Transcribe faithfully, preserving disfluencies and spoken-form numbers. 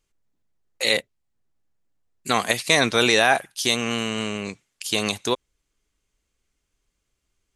Eh, no, es que en realidad quien, quien estuvo,